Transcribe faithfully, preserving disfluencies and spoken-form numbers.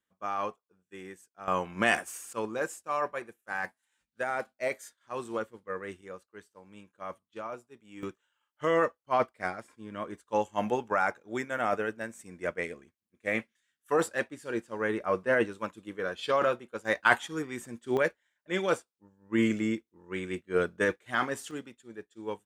about this uh, mess. So let's start by the fact that ex housewife of Beverly Hills, Crystal Minkoff, just debuted her podcast. You know, it's called Humble Brag with none other than Cynthia Bailey. Okay. First episode, it's already out there. I just want to give it a shout out because I actually listened to it and it was really, really good. The chemistry between the two of